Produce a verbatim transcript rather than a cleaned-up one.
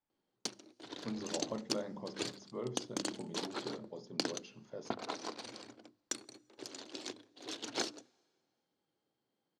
Unsere Hotline kostet zwölf Cent pro Minute aus dem deutschen Festnetz.